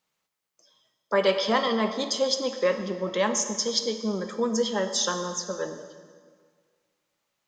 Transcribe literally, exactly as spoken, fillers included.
Bei der Kernenergietechnik werden die modernsten Techniken mit hohen Sicherheitsstandards verwendet.